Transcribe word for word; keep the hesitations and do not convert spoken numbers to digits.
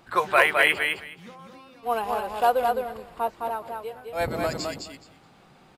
Go, baby. baby. Want to have a southern hospitality dinner? However much you